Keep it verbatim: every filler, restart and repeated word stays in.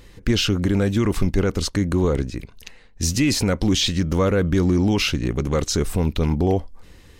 пеших гренадеров императорской гвардии. Здесь, на площади двора Белой лошади, во дворце Фонтенбло,